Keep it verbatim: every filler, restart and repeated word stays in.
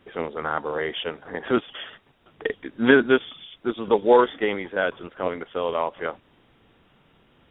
it was an aberration. It was, it, this this was the worst game he's had since coming to Philadelphia.